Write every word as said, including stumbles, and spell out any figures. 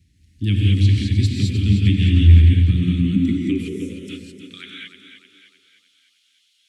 Llavors Crist pot emprenyar i aquest pal dramàtic pel forat.